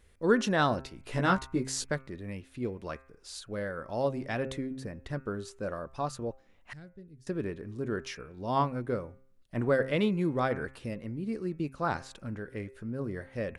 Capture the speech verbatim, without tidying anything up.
Originality cannot be expected in a field like this, where all the attitudes and tempers that are possible have been exhibited in literature long ago, and where any new writer can immediately be classed under a familiar head.